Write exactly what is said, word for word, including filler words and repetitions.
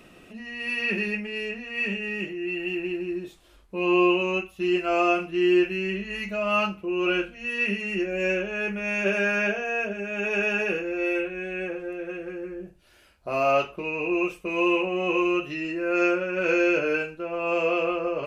Ocinam dirigantur vie me, ad custodienda